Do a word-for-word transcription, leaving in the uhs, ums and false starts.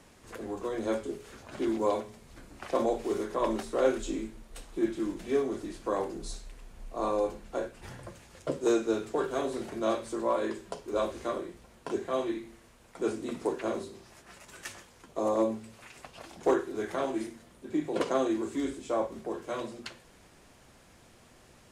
And we're going to have to, to uh, come up with a common strategy to, to deal with these problems. Uh, I, the, the Port Townsend cannot survive without the county. The county doesn't need Port Townsend. Um, Port, the county, the people in the county refuse to shop in Port Townsend.